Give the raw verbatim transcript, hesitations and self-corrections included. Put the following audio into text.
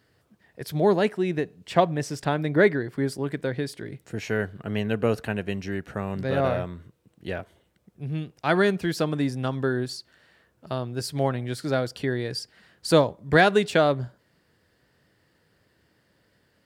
it's more likely that Chubb misses time than Gregory if we just look at their history. For sure. I mean, they're both kind of injury prone. They but, are. Um, yeah. Mm-hmm. I ran through some of these numbers um, this morning just because I was curious. So Bradley Chubb,